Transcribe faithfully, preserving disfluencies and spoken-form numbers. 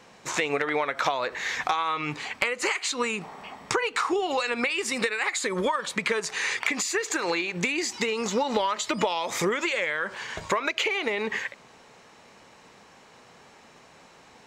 thing, whatever you want to call it. Um, and it's actually pretty cool and amazing that it actually works, because consistently these things will launch the ball through the air from the cannon